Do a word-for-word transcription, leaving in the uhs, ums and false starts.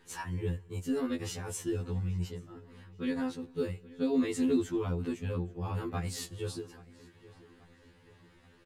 残忍，你知道那个瑕疵有多明显吗？我就跟他说对，所以我每次录出来，我都觉得我好像白痴，就是